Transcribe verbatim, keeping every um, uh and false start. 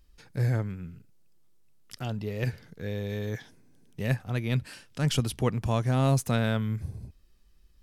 Um, and yeah, uh, yeah, and again, thanks for the support in the podcast. Um,